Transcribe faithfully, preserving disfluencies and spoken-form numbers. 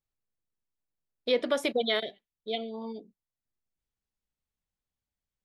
Ya itu pasti banyak yang